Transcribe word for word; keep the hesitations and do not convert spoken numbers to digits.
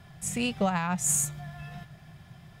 Sea glass.